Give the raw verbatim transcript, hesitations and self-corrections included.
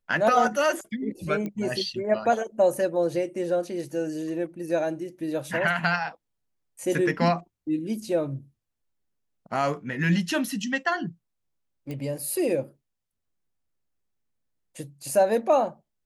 Non, Attends, non, attends, c'est tu vas j'ai été, Ah, je c'était sais il n'y a pas, pas je- longtemps, c'est bon, j'ai été gentil, je te j'ai donné plusieurs indices, plusieurs chances. C'est le, C'était li- quoi? le lithium. Ah, mais le lithium, c'est du métal? Mais bien sûr, tu ne savais pas.